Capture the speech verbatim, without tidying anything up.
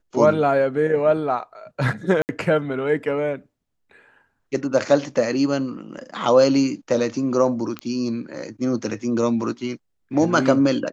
فل. ولع يا بيه ولع. كمل وايه كمان؟ كده دخلت تقريبا حوالي تلاتين جرام بروتين، اتنين وتلاتين جرام بروتين. المهم حلوين. اكمل لك.